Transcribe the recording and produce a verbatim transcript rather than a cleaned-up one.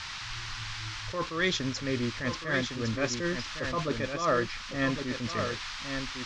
Corporations may be transparent to investors, the public at large, and to consumers.